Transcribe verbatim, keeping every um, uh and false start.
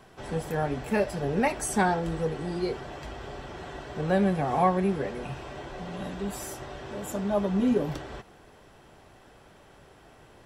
Since they're already cut, to the next time you're gonna eat it, the lemons are already ready. Yeah, just, that's another meal.